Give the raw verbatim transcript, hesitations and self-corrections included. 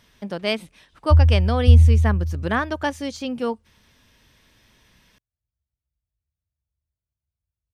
です。福岡県農林水産物ブランド化推進協